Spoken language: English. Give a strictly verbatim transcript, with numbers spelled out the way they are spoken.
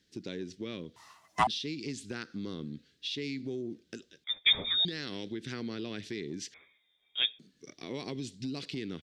today as well. She is that mum. She will, now with how my life is, I, I was lucky enough